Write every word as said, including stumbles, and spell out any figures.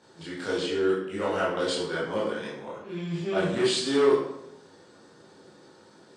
is because you're you don't have a relationship with that mother anymore. Mm-hmm. Like you're still